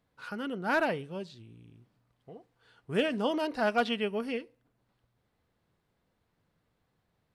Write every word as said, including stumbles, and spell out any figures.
하나는 나라 이거지. 어? 왜 너만 다 가지려고 해?